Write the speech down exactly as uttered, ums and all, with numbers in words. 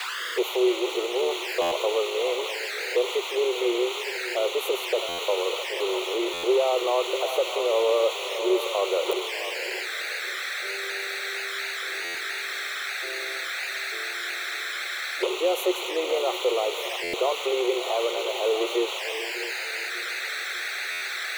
if we would remove from our name, then it will be uh, disrespect our Guru. We, we are not accepting our Guru's order. There are six million afterlife. We don't believe in heaven and hell, which is